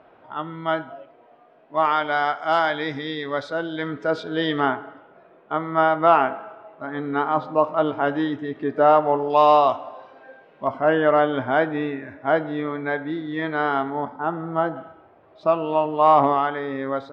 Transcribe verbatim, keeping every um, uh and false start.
محمد وعلى آله وسلم تسليما. أما بعد، فإن أصدق الحديث كتاب الله، وخير الهدي هدي نبينا محمد صلى الله عليه وسلم.